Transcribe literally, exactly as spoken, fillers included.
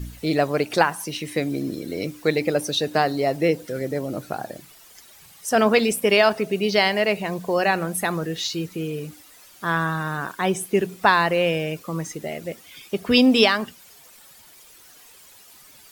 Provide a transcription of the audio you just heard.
i lavori classici femminili, quelli che la società gli ha detto che devono fare. Sono quegli stereotipi di genere che ancora non siamo riusciti a, a estirpare come si deve. E quindi anche